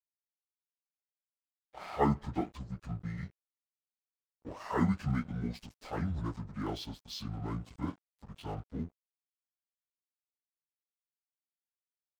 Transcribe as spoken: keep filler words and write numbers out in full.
how productive we can be, or how we can make the most of time when everybody else has the same amount of it, for example.